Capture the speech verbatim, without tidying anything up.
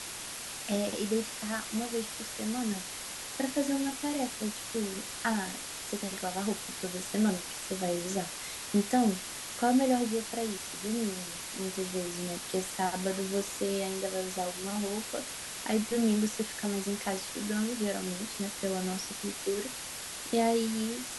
É, e dedicar uma vez por semana pra fazer uma tarefa, tipo, ah, você tem que lavar roupa toda semana, porque você vai usar. Então, qual é o melhor dia pra isso? Domingo, muitas vezes, né? Porque sábado você ainda vai usar alguma roupa, aí domingo você fica mais em casa estudando, geralmente, né? Pela nossa cultura. E aí